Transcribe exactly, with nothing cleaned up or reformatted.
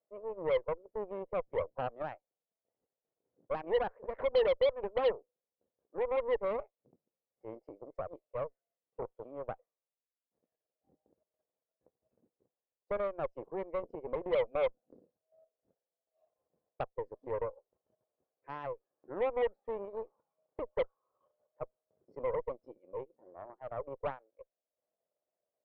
Tuy nhiên người có cái tư duy theo kiểu phàm như này làm như là sẽ không bao giờ tốt được đâu, luôn luôn như thế thì chị cũng sẽ bị kéo tụt xuống như vậy. Cho nên là chỉ khuyên các anh chị mấy điều: một, tập thể dục điều độ; hai, luôn luôn suy nghĩ tích cực. Xin lỗi các anh chị mấy thằng nó hay nói bi quan,